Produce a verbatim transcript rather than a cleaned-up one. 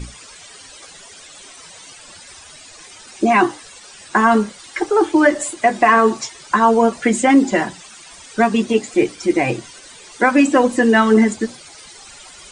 Now, a um, couple of words about our presenter, Ravi Dixit, today. Ravi is also known as the